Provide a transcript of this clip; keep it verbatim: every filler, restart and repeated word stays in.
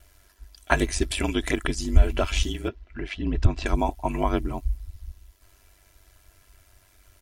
À l'exception de quelques images d'archives, le film est entièrement en noir et blanc.